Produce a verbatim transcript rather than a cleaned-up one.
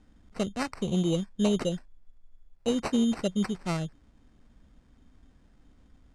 Sent back to India, Major, eighteen seventy-five.